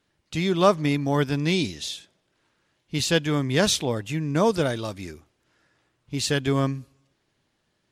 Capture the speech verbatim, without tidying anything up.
Do you love me more than these? He said to him, Yes, Lord, you know that I love you. He said to him,